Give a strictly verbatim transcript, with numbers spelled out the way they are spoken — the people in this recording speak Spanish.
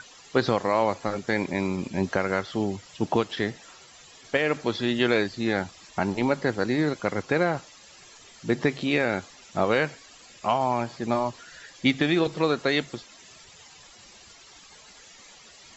pues ahorraba bastante en, en, en cargar su, su coche, pero pues sí, yo le decía, anímate a salir de la carretera, vete aquí a, a ver, no, es que no. Y te digo otro detalle, pues